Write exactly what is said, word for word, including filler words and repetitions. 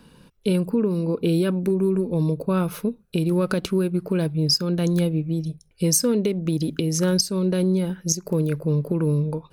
Enkulungo eya bbululu omukwafu eri wakati w'ebikula by'ensonda nnya bibiri. Ensonda ebbiri eza nsonda nnya zikonye ku nkulungo.